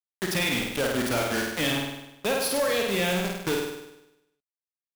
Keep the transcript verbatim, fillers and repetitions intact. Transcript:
entertaining Jeffrey Tucker. And that story at the end, the